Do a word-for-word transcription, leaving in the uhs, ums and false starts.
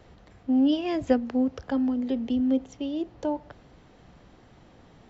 незабудка мой любимый цветок